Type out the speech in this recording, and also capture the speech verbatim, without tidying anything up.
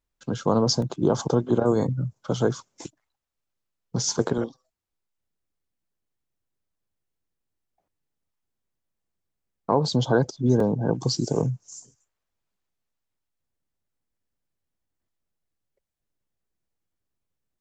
مش وانا مثلا كبير فترة كبيرة أوي يعني، فشايفه. بس فاكر. اه بس مش حاجات كبيرة يعني، حاجات بسيطة أوي.